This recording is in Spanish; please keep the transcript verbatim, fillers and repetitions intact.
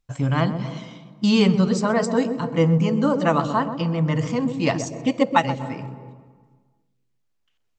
nacional. Y entonces ahora estoy aprendiendo a trabajar en emergencias. ¿Qué te parece?